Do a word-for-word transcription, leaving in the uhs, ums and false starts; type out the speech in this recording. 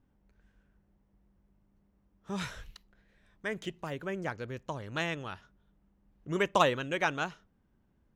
แม่งคิดไปก็แม่งอยากจะไปต่อยแม่งว่ะมึงไปต่อยมันด้วยกันปะ